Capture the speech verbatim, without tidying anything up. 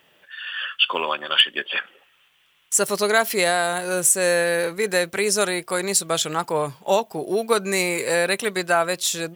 školovanja naše djece. Sa fotografija se vide prizori koji nisu baš onako oku ugodni. Rekli bi da već